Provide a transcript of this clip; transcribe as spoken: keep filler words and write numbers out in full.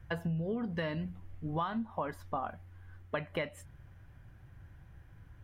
has more than one horsepower, but gets